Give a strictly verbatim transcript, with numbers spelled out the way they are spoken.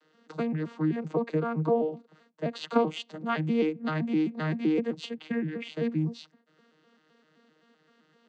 Claim your free info kit on gold. Text COAST to nine eight nine eight nine eight and secure your savings.